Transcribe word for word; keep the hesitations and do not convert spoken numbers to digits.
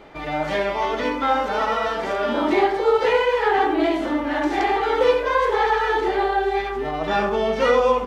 Bonjour.